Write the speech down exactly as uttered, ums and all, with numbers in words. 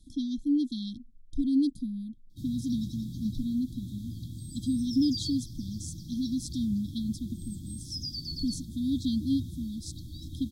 K-F-M-E-V, put in the code, here's an agent, and put in the cover. If your red node choose press, a heavy stone will answer the purpose. Press it very gently at first, keep